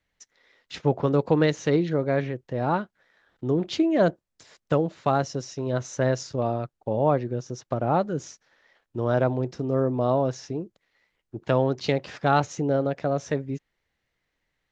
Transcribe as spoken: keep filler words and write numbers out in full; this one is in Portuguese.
Tipo, quando eu comecei a jogar G T A, não tinha tão fácil assim acesso a código, essas paradas. Não era muito normal assim. Então eu tinha que ficar assinando aquelas revistas